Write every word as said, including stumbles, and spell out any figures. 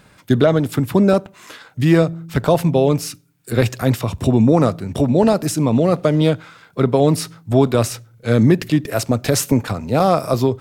Wir bleiben in fünfhundert. Wir verkaufen bei uns recht einfach pro Monat. Pro Monat ist immer ein Monat bei mir oder bei uns, wo das äh, Mitglied erstmal testen kann. Ja, also